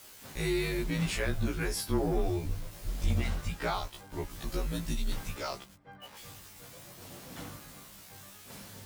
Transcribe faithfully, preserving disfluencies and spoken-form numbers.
e via dicendo, il resto dimenticato, proprio totalmente dimenticato.